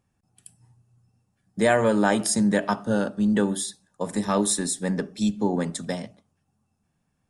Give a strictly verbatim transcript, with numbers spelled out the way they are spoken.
There were lights in the upper windows of the houses when the people went to bed.